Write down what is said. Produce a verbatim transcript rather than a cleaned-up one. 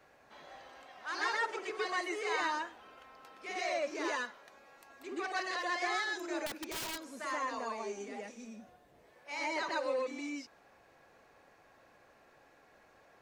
Alafu tukimalizia je, pia niko na dada yangu na rafiki yangu sana wa area hii. Eta womi